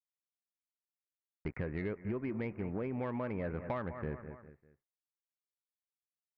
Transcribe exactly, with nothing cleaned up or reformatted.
Because you're, you'll be making way more money as a pharmacist